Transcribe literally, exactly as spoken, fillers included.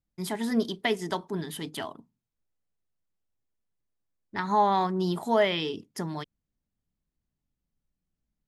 生效，就是你一辈子都不能睡觉了。然后你会怎么？